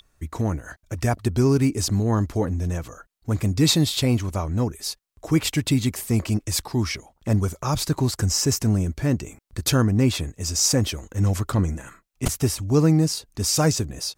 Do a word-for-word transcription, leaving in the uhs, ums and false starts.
Corner. Adaptability is more important than ever. When conditions change without notice, quick strategic thinking is crucial. And with obstacles consistently impending, determination is essential in overcoming them. It's this willingness, decisiveness,